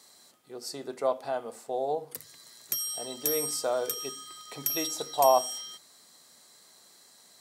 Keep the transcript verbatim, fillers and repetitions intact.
you'll see the drop hammer fall, and in doing so it completes the path